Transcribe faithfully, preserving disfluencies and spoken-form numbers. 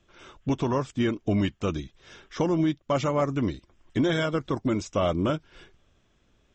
Butular diyen umytdady. Şol umyt başa bardymı? Ine häzir Türkmenistanyny